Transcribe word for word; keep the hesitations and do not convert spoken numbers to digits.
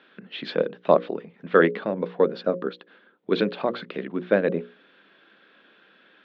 she said, thoughtfully, and very calm before this outburst, was intoxicated with vanity.